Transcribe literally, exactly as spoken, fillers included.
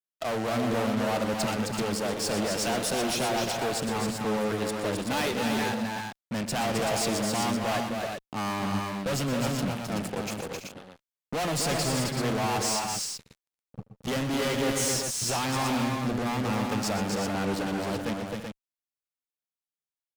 a run going a lot of the time, it feels like. So yes, absolutely shout out to Grayson Allen for his play tonight and that mentality all season long, but um, wasn't enough, unfortunately. one oh six wins, three loss. The N B A gets Zion and LeBron. I don't think Zion really matters anymore. I think, I think